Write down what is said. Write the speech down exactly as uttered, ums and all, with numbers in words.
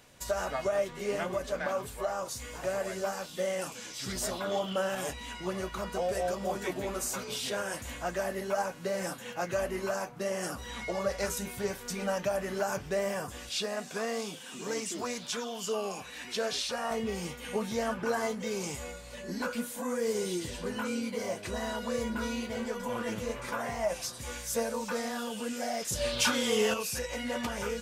Stop right there and watch your mouth flouse. Got it locked down. Streets are on mine. When you come to pick them on, you wanna see it shine. I got it locked down. I got it locked down. On the S C fifteen, I got it locked down. Champagne, laced with jewels on. Just shining. Oh yeah, I'm blinded. Looking fresh, believe that. Climb with me, then you're gonna get claps. Settle down, relax, chill. Sitting in my head.